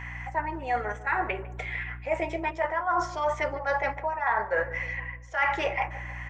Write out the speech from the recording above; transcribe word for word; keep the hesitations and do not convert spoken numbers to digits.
essa menina, sabe? Recentemente até lançou a segunda temporada. Só que